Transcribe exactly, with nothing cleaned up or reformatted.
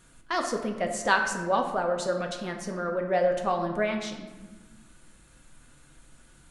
I also think that stocks and wallflowers are much handsomer when rather tall and branching.